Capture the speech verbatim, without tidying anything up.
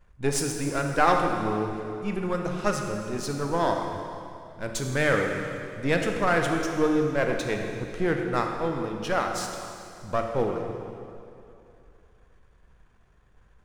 This is the undoubted rule even when the husband is in the wrong. And to Mary, the enterprise which William meditated appeared not only just, but holy.